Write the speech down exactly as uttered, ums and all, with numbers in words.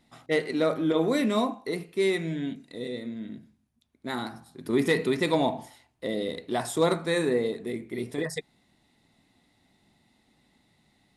Eh, lo, lo bueno es que, mm, eh, nada, tuviste, tuviste como eh, la suerte de, de que la historia se...